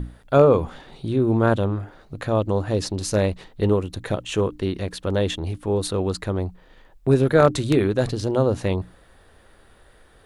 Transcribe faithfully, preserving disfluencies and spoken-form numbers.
"Oh, you, madam," the Cardinal hastened to say, in order to cut short the explanation he foresaw was coming. "With regard to you, that is another thing."